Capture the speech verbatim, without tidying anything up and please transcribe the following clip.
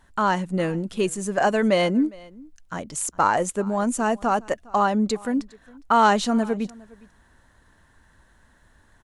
I have known cases of other men. I despised them once. I thought that I'm different. I shall never be...